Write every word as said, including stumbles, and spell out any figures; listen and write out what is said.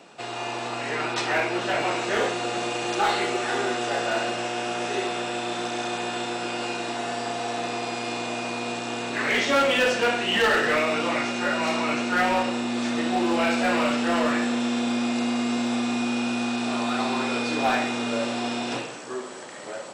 Kaya mo siya mag-sir? Lagi mo siya mag-sir. He showed me this stuff a year ago. It was on a trailer. On a trailer. We pulled the last time on a trailer. No, I don't want to go too high into the roof.